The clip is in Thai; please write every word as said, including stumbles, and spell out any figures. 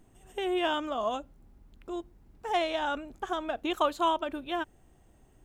พยายามเหรอกูพยายามทำแบบที่เขาชอบมาทุกอย่าง